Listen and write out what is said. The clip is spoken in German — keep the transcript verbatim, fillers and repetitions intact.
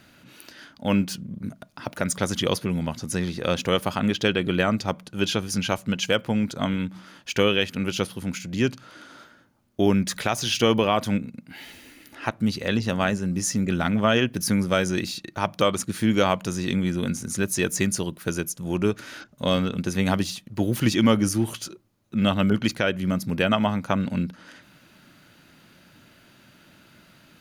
Und habe ganz klassisch die Ausbildung gemacht, tatsächlich äh, Steuerfachangestellter gelernt, habe Wirtschaftswissenschaften mit Schwerpunkt am ähm, Steuerrecht und Wirtschaftsprüfung studiert. Und klassische Steuerberatung hat mich ehrlicherweise ein bisschen gelangweilt, beziehungsweise ich habe da das Gefühl gehabt, dass ich irgendwie so ins, ins letzte Jahrzehnt zurückversetzt wurde. Und, und deswegen habe ich beruflich immer gesucht nach einer Möglichkeit, wie man es moderner machen kann. Und